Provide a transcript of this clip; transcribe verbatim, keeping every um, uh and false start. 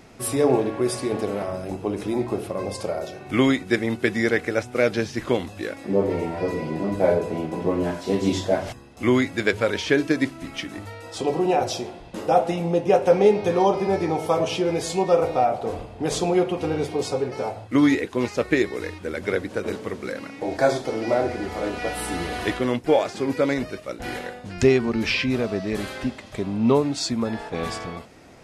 Sia uno di questi entrerà in policlinico e farà una strage. Lui deve impedire che la strage si compia. Va bene, va bene, non credo che Brugnacci agisca. Lui deve fare scelte difficili. Sono Brugnacci. Date immediatamente l'ordine di non far uscire nessuno dal reparto. Mi assumo io tutte le responsabilità. Lui è consapevole della gravità del problema. Un caso tra le mani che mi farà impazzire. E che non può assolutamente fallire. Devo riuscire a vedere i tic che non si manifestano.